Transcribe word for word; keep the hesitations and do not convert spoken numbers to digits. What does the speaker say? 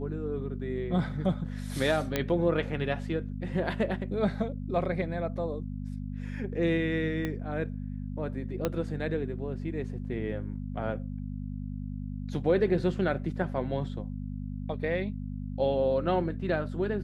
boludo, corte. me, da, me pongo regeneración. Los regenero a todos. Eh, a ver, bueno, te, te, otro escenario que te puedo decir es este. A ver. Suponete que sos un artista famoso. Ok. O no, mentira, suponete que